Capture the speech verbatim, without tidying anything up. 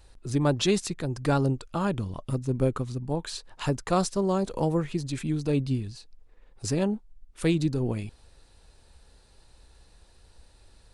The majestic and gallant idol at the back of the box had cast a light over his diffused ideas, then faded away.